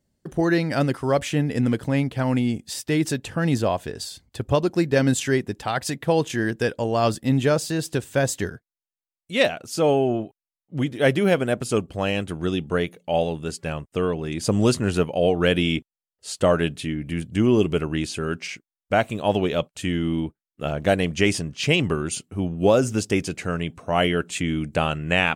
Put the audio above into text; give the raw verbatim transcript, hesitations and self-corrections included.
reporting on the corruption in the McLean County State's Attorney's Office to publicly demonstrate the toxic culture that allows injustice to fester. Yeah, so we I do have an episode planned to really break all of this down thoroughly. Some listeners have already started to do, do a little bit of research, backing all the way up to a guy named Jason Chambers, who was the state's attorney prior to Don Knapp